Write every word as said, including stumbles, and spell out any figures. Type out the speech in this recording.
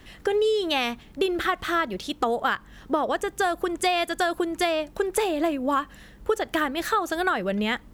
ก็นี่ไงดินพาดพาดอยู่ที่โต๊ะอ่ะบอกว่าจะเจอคุณเจจะเจอคุณเจคุณเจอะไรวะผู้จัดการไม่เข้าซะหน่อยวันเนี้ย